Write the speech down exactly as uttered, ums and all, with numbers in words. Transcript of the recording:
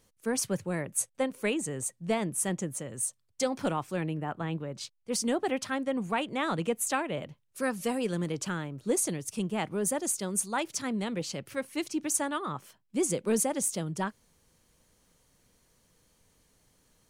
First with words, then phrases, then sentences. Don't put off learning that language. There's no better time than right now to get started. For a very limited time, listeners can get Rosetta Stone's lifetime membership for fifty percent off. Visit rosetta stone dot com.